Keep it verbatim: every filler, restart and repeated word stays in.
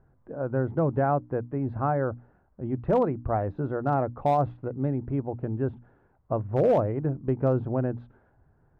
Uh, there's no doubt that these higher uh, utility prices are not a cost that many people can just avoid, because when it's